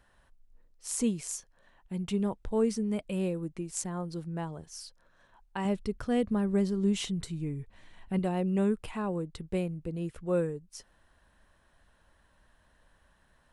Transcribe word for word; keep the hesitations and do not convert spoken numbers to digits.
Cease, and do not poison the air with these sounds of malice. I have declared my resolution to you, and I am no coward to bend beneath words.